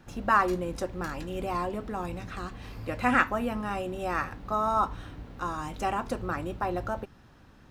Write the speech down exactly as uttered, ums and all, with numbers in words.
ธิบายอยู่ในจดหมายนี้แล้วเรียบร้อยนะคะเดี๋ยวถ้าหากว่ายังไงเนี่ยก็จะรับจดหมายนี้ไปแล้วก็